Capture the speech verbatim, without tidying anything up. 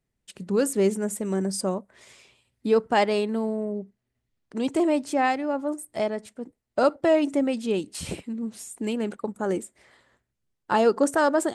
acho que duas vezes na semana só. E eu parei no, no intermediário avançado. Era tipo upper intermediate. Não s- nem lembro como falei isso. Aí eu gostava bastante.